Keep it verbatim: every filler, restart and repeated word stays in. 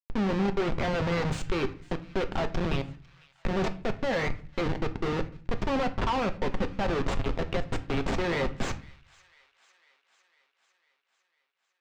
in the neighboring Alabama state of Guinea, and was preparing, it would appear, to form a powerful confederacy against the Assyrians.